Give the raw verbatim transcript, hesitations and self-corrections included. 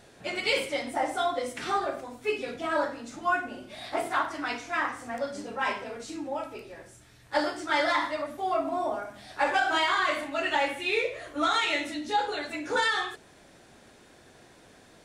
In the distance, I saw this colorful figure galloping toward me. I stopped in my tracks and I looked to the right. There were two more figures. I looked to my left. There were four more. I rubbed my eyes and what did I see? Lions and jugglers and clowns.